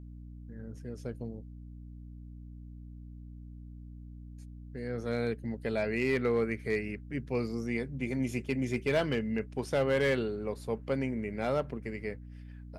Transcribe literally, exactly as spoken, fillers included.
Eh, Sí, o sea, como, sí, o sea, como que la vi y luego dije, y, y pues dije, dije, ni siquiera, ni siquiera me, me puse a ver el, los openings ni nada, porque dije,